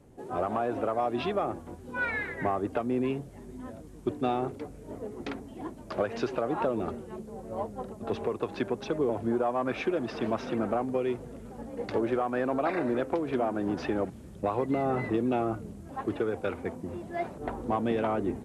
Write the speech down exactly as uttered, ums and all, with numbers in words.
Rama je zdravá vyživa. Má vitaminy, chutná, lehce stravitelná. To sportovci potřebují. My udáváme všude, my s tím mastíme brambory. Používáme jenom ramu, my nepoužíváme nic jiného. Lahodná, jemná, chuťově perfektní. Máme ji rádi.